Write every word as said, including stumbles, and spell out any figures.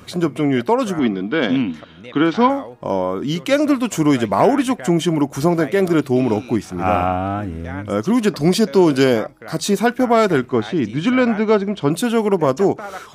백신 접종률이 떨어지고 있는데 음. 그래서 어, 이 갱들도 주로 이제 마오리족 중심으로 구성된 갱들의 도움을 얻고 있습니다. 아, 예. 어, 그리고 이제 동시에 또 이제 같이 살펴봐야 될 것이 뉴질랜드가 지금 전체적으로 봐도